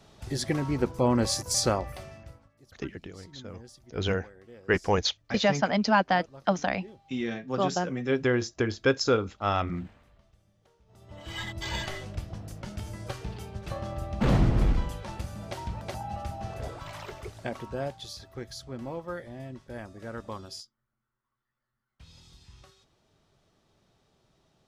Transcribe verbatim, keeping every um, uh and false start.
is going to be the bonus itself. That you're doing, so those are great points. Did you have something to add there? Oh, sorry. Yeah, well, Go just, on, I mean, there, there's there's bits of... Um, After that, just a quick swim over, and bam, we got our bonus.